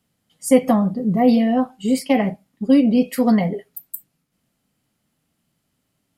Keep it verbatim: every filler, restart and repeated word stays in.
s'étendent d'ailleurs jusqu'à la rue des Tournelles.